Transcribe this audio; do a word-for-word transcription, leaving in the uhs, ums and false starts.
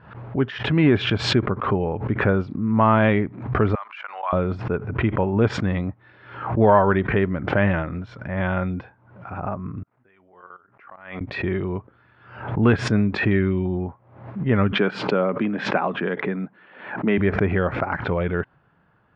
which to me is just super cool, because my presumption was that the people listening were already Pavement fans, and um, they were trying to listen to, you know, just uh, be nostalgic, and maybe if they hear a factoid or